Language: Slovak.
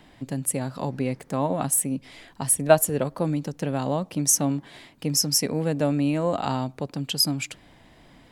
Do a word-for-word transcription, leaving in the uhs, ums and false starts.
potenciách objektov. Asi, asi dvadsať rokov mi to trvalo, kým som, kým som si uvedomil a potom, čo som študoval